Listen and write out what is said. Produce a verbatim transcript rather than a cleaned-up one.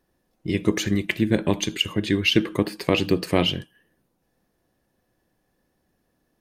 "Jego przenikliwe oczy przechodziły szybko od twarzy do twarzy."